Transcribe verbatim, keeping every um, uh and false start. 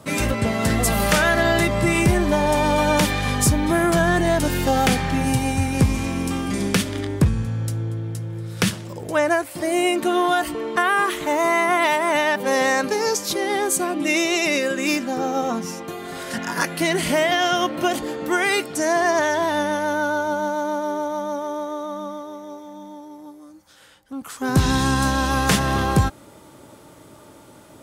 To finally be in love, somewhere I never thought I'd be. When I think of what I have and this chance I nearly lost, I can't help but break down and cry.